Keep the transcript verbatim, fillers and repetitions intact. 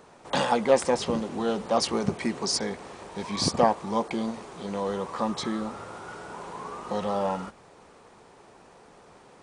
I guess that's when where that's where the people say, if you stop looking, you know, it'll come to you. But um,